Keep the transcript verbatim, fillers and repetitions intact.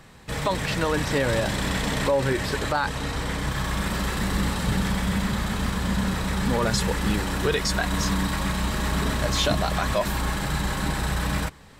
Functional interior. Roll hoops at the back. More or less what you would expect. Let's shut that back off.